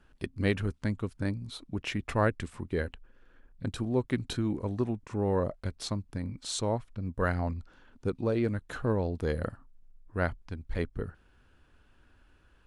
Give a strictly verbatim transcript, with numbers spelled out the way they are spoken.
It made her think of things which she tried to forget, and to look into a little drawer at something soft and brown that lay in a curl there, wrapped in paper.